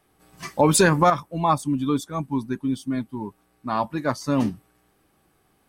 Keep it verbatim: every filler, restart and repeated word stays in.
Observar o máximo de dois campos de conhecimento na aplicação